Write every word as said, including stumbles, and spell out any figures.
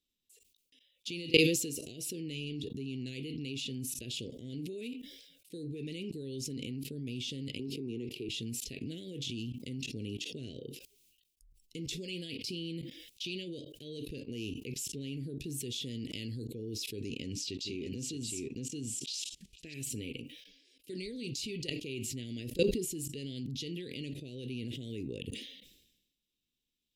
Geena Davis is also named the United Nations Special Envoy for Women and Girls in Information and Communications Technology in twenty twelve. In twenty nineteen, Geena will eloquently explain her position and her goals for the Institute. And this is this is fascinating. For nearly two decades now, my focus has been on gender inequality in Hollywood.